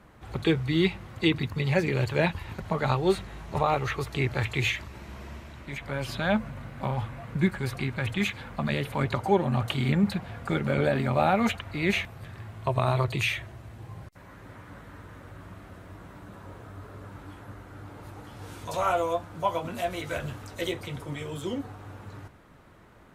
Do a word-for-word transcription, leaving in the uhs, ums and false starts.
a többi építményhez, illetve hát magához, a városhoz képest is. És persze a bükkhöz képest is, amely egyfajta koronaként körbeöleli a várost és a várat is. A vár a maga nemében egyébként kuriózum,